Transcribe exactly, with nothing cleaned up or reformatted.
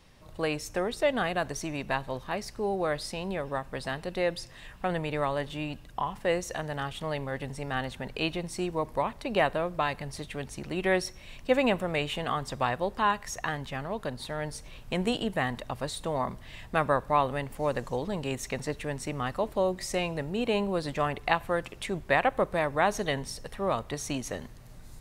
Placed Thursday night at the C V Bethel High School, where senior representatives from the Meteorology Office and the National Emergency Management Agency were brought together by constituency leaders, giving information on survival packs and general concerns in the event of a storm. Member of Parliament for the Golden Gates constituency, Michael Fogue, saying the meeting was a joint effort to better prepare residents throughout the season.